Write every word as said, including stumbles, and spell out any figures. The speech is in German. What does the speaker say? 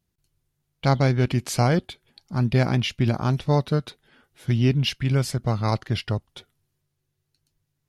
Dabei wird die Zeit, an der ein Spieler antwortet, für jeden Spieler separat gestoppt.